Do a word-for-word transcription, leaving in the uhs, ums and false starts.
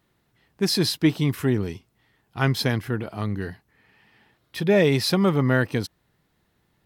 This is Speaking Freely. I'm Sanford Unger. Today, some of America's